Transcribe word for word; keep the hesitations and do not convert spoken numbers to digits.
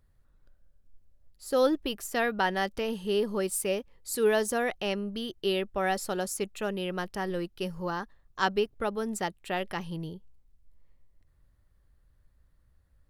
ছৌল picture বানাতে হে হৈছে সুৰজৰ এম বি এৰ পৰা চলচ্চিত্ৰ নিৰ্মাতা লৈকে হোৱা আৱেগপ্ৰৱণ যাত্ৰাৰ কাহিনী।